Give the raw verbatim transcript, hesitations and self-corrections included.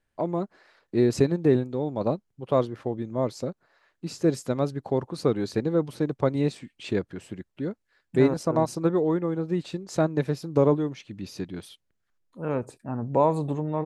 Ama e, senin de elinde olmadan bu tarz bir fobin varsa ister istemez bir korku sarıyor seni ve bu seni paniğe sü- şey yapıyor, sürüklüyor. Beynin Evet, sana evet. aslında bir oyun oynadığı için sen nefesin daralıyormuş gibi hissediyorsun. Evet, yani bazı durumlarda